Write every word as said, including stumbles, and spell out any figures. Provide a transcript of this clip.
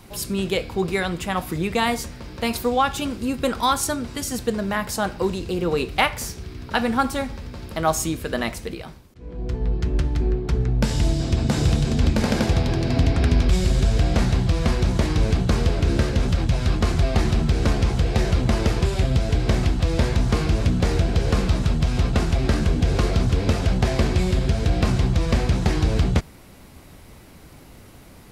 Helps me get cool gear on the channel for you guys. Thanks for watching. You've been awesome. This has been the Maxon O D eight oh eight X. I've been Hunter, and I'll see you for the next video.